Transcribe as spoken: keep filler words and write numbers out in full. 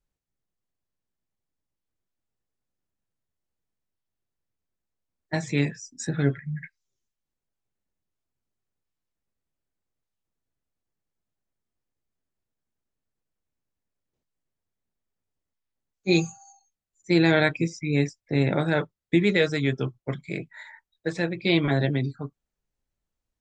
Así es, ese fue el primero. Sí, sí, la verdad que sí, este, o sea, vi videos de YouTube porque a pesar de que mi madre me dijo